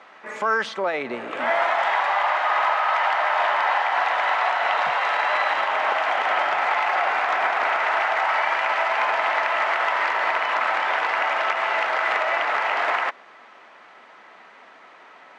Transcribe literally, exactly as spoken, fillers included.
First Lady.